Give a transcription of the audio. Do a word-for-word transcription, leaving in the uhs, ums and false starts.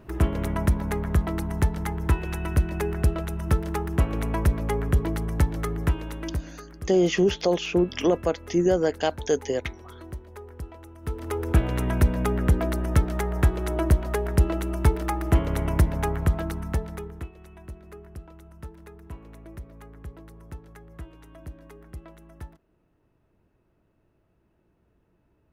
Té just al sud la partida de Cap de Terme.